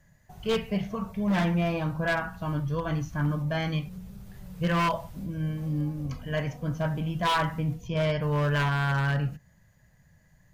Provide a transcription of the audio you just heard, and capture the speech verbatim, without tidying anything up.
che per fortuna i miei ancora sono giovani, stanno bene, però mh, la responsabilità, il pensiero, la